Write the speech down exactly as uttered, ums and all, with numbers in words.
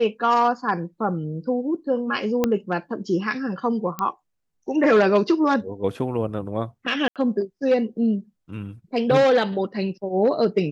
decor, sản phẩm thu hút thương mại du lịch và thậm chí hãng hàng không của họ cũng đều là gấu trúc luôn. Gấu, gấu trúc luôn đúng không? Hãng hàng không Tứ Xuyên. Ừ. Ừ. Thành Đô là một thành phố ở tỉnh